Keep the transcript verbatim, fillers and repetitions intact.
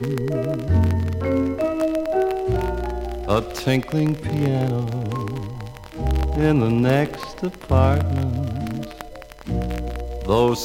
A tinkling piano in the next apartment, those